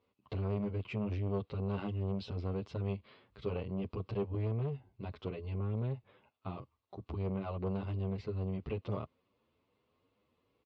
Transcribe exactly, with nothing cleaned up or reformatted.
trávime väčšinu života naháňaním sa za vecami, ktoré nepotrebujeme, na ktoré nemáme a kupujeme alebo naháňame sa za nimi preto,